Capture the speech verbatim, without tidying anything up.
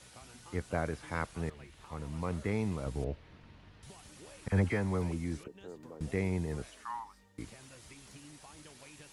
if that is happening on a mundane level. And again, when we use the term mundane in astrology,